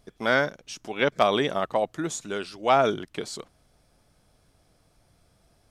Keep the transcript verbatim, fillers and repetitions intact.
honnêtement, je pourrais parler encore plus le joual que ça.